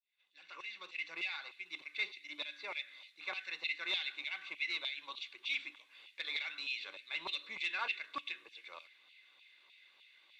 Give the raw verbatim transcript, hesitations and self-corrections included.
L'antagonismo territoriale, quindi i processi di liberazione di carattere territoriale che Gramsci vedeva in modo specifico per le grandi isole, ma in modo più generale per tutto il Mezzogiorno.